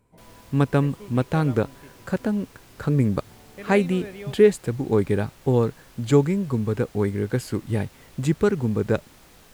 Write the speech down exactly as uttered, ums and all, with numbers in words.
ꯃꯇꯝ ꯃꯇꯥꯡꯗ ꯈꯇꯪ ꯈꯪꯅꯤꯡꯕ, ꯍꯥꯏꯗꯤ ꯗ꯭ꯔꯦꯁꯇꯕꯨ ꯑꯣꯏꯒꯦꯔꯥ ꯑꯣꯔ ꯖꯣꯒꯤꯡꯒꯨꯝꯕꯗ ꯑꯣꯏꯈ꯭ꯔꯒꯁꯨ ꯌꯥꯏ, ꯖꯤꯞꯄꯔꯒꯨꯝꯕꯗ